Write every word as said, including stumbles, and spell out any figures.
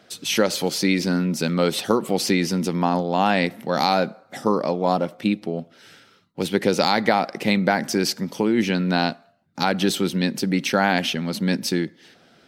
stressful seasons and most hurtful seasons of my life where I hurt a lot of people was because I got came back to this conclusion that I just was meant to be trash and was meant to